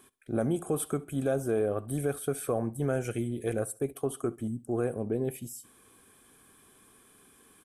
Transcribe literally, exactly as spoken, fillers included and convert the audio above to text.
La microscopie laser, diverses formes d'imagerie et la spectroscopie pourraient en bénéficier.